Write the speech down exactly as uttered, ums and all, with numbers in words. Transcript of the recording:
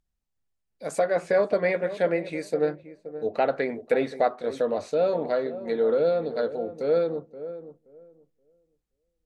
A Saga Cell também é praticamente isso, né? O cara tem três, quatro transformação, vai melhorando, vai voltando.